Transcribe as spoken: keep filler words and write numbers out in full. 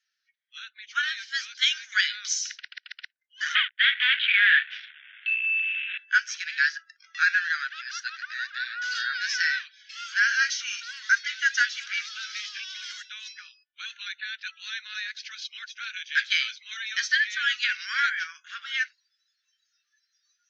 Let me try. What if this thing rips? That actually hurts. I'm just kidding, guys. I never got my penis stuck in there. I'm just saying. That actually, I think that's actually painful. Well, I can't apply my extra smart strategy. Okay, instead of trying to get Mario, how about you have